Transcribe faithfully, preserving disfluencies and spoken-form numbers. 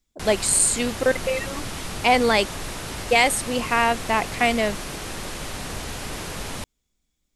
like super new. And like, yes, we have that kind of